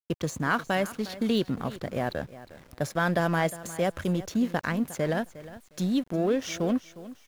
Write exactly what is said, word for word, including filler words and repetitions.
gibt es nachweislich Leben auf der Erde. Das waren damals sehr primitive Einzeller, die wohl schon